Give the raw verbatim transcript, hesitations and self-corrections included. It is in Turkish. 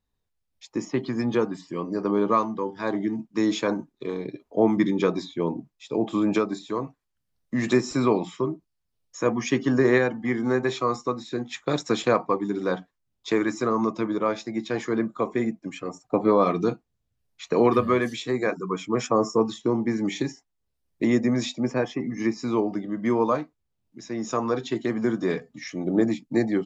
işte sekizinci adisyon ya da böyle random her gün değişen e, on birinci adisyon, işte otuzuncu adisyon ücretsiz olsun. Mesela bu şekilde eğer birine de şanslı adisyon çıkarsa şey yapabilirler. Çevresini anlatabilir. Ha işte geçen şöyle bir kafeye gittim, şanslı kafe vardı. İşte orada böyle bir Evet. şey geldi başıma. Şanslı adisyon bizmişiz. E, yediğimiz içtiğimiz her şey ücretsiz oldu gibi bir olay. Mesela insanları çekebilir diye düşündüm. Ne, di- ne diyorsun?